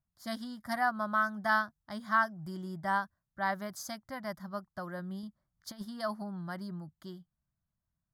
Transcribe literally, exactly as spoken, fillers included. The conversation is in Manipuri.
ꯆꯍꯤ ꯈꯔ ꯃꯃꯥꯡꯗ ꯑꯩꯍꯥꯛ ꯗꯤꯜꯂꯤꯗ ꯄ꯭ꯔꯥꯏꯚꯦꯠ ꯁꯦꯛꯇꯔꯗ ꯊꯕꯛ ꯇꯧꯔꯝꯃꯤ ꯆꯍꯤ ꯑꯍꯨꯝ ꯃꯔꯤꯃꯨꯛꯀꯤ꯫